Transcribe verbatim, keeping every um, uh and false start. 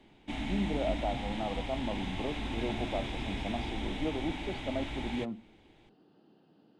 Tindre a casa un arbre tan melindrós era ocupar-se sense massa il·lusió de luxes que mai podríem